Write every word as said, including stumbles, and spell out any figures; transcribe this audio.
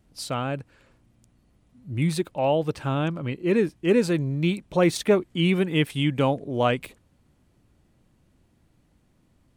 side. Music all the time. I mean, it is it is a neat place to go, even if you don't like